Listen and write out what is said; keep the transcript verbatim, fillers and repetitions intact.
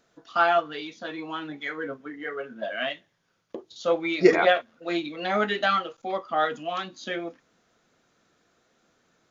pile that you said you wanted to get rid of, we get rid of that, right? So we yeah. we, got, we narrowed it down to four cards. One, two,